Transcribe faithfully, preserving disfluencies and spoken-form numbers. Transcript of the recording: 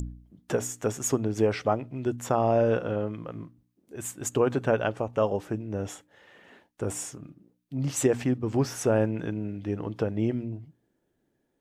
das, das ist so eine sehr schwankende Zahl. Ähm, es, es deutet halt einfach darauf hin, dass, dass nicht sehr viel Bewusstsein in den Unternehmen